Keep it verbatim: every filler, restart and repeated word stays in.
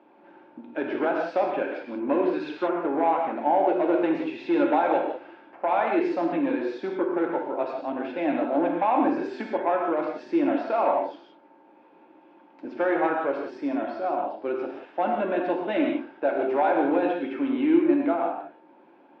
address subjects. When Moses struck the rock and all the other things that you see in the Bible, pride is something that is super critical for us to understand. The only problem is it's super hard for us to see in ourselves. It's very hard for us to see in ourselves, but it's a fundamental thing that will drive a wedge between you and God.